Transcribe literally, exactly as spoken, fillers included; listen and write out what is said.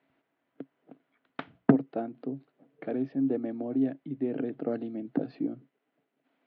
Por tanto, carecen de memoria y de retroalimentación.